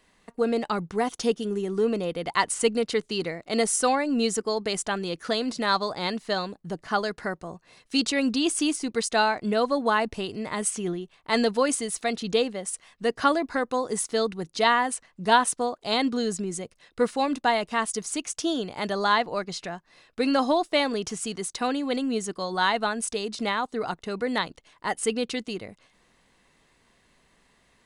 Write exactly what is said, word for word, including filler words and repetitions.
Women are breathtakingly illuminated at Signature Theater in a soaring musical based on the acclaimed novel and film The Color Purple, featuring D C superstar Nova Y. Payton as Celie and the voices Frenchie Davis. The Color Purple is filled with jazz, gospel, and blues music, performed by a cast of sixteen and a live orchestra. Bring the whole family to see this Tony-winning musical live on stage now through October ninth at Signature Theater.